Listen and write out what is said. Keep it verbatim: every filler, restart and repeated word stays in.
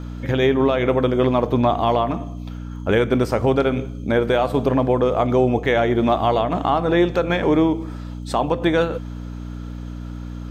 മേഖലയിലുള്ള ഇടപെടലുകൾ നടത്തുന്ന ആളാണ്. അദ്ദേഹത്തിൻ്റെ സഹോദരൻ നേരത്തെ ആസൂത്രണ ബോർഡ് അംഗവുമൊക്കെ ആയിരുന്ന ആളാണ്. ആ നിലയിൽ തന്നെ ഒരു സാമ്പത്തിക